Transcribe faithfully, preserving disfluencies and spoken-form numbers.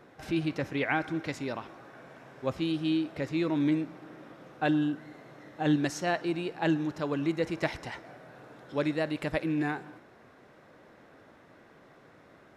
فيه تفريعات كثيرة، وفيه كثير من المسائل المتولدة تحته، ولذلك فإن